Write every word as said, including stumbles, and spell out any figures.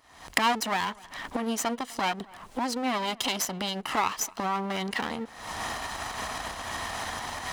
God's wrath, when he sent the flood, was merely a case of being cross along mankind.